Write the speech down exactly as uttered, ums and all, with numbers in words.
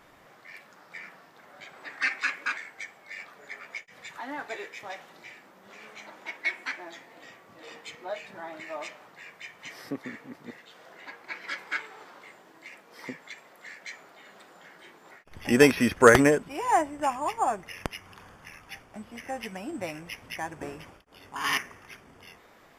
I know, but it's like a love triangle. You think she's pregnant? Yeah, she's a hog. And she's so demanding. She's gotta be.